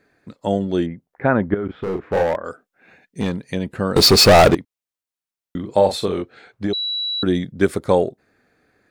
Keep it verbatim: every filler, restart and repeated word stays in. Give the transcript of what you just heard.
only kind of go so far in, in a current society. You also deal with pretty difficult